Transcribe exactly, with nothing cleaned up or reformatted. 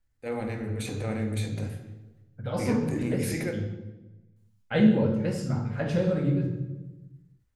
ده ونعم المشهد ده ونعم المشهد ده. انت اصلا بجد تحس الفكره. ايوه، تحس ما حدش هيقدر يجيب